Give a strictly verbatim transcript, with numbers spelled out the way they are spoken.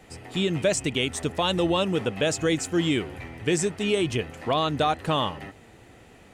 He investigates to find the one with the best rates for you. Visit the agent ron dot com.